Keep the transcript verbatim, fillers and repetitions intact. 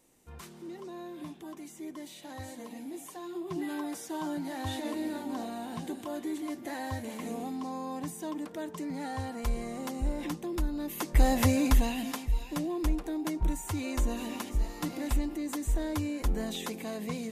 Não pode se deixar, não é só olhar, tu podes lhe dar, o amor é sobre partilhar. Então mana fica viva, o homem também precisa de presentes e saídas, fica viva.